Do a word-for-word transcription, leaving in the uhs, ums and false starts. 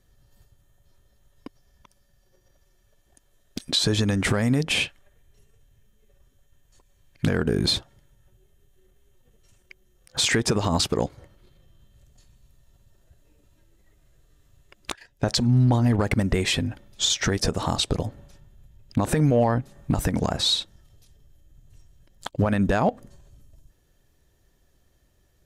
Decision in drainage. There it is. Straight to the hospital. That's my recommendation. Straight to the hospital. Nothing more, nothing less. When in doubt,